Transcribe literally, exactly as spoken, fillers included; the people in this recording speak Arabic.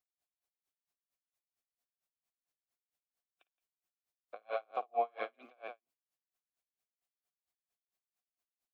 طب ومن